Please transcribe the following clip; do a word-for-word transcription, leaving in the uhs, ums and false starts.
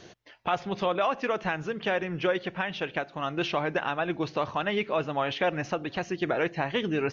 پس مطالعاتی را تنظیم کردیم جایی که پنج شرکت کننده شاهد عمل گستاخانه یک آزمایشگر نسبت به کسی که برای تحقیق